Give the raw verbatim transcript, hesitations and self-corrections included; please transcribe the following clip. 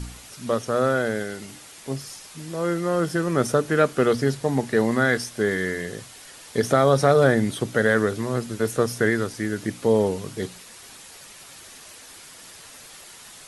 basada en, pues, no, no decir una sátira, pero sí es como que una, este, está basada en superhéroes, ¿no? Es de estas series así de tipo de